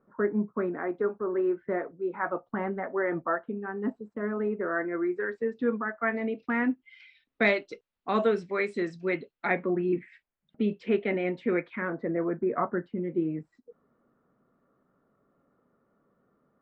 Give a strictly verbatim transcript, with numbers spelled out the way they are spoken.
important point. I don't believe that we have a plan that we're embarking on necessarily. There are no resources to embark on any plan, but all those voices would, I believe, be taken into account, and there would be opportunities